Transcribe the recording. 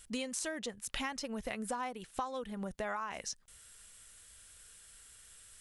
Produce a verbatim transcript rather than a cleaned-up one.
The insurgents, panting with anxiety, followed him with their eyes.